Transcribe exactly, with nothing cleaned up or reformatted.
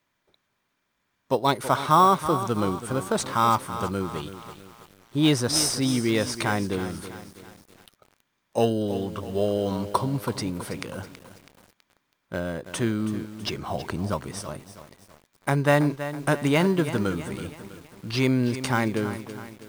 But like for half of the movie, for the first half of the movie, he is a serious kind of old, warm, comforting figure uh, to Jim Hawkins, obviously. And then at the end of the movie, Jim kind of